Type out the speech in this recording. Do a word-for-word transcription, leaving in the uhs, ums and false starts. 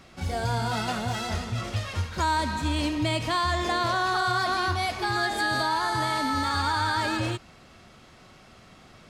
初めから